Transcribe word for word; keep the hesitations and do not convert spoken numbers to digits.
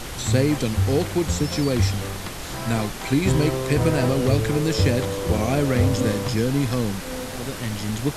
saved an awkward situation. Now please make Pip and Emma welcome in the shed while I arrange their journey home. The engines were